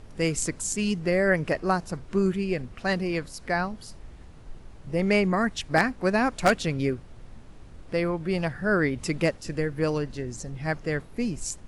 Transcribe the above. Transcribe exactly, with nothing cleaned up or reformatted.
they succeed there and get lots of booty and plenty of scalps, they may march back without touching you. They will be in a hurry to get to their villages and have their feast